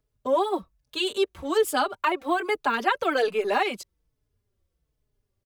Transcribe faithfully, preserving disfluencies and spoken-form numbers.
ओह! की ई फूलसभ आइ भोरमे ताजा तोड़ल गेल अछि?